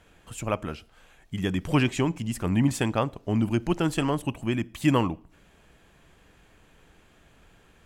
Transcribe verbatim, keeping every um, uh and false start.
sur la plage. Il y a des projections qui disent qu'en deux mille cinquante, on devrait potentiellement se retrouver les pieds dans l'eau.